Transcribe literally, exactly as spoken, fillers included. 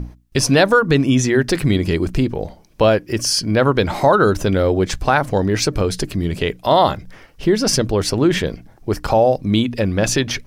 It's never been easier to communicate with people, but it's never been harder to know which platform you're supposed to communicate on. Here's a simpler solution. With call, meet, and message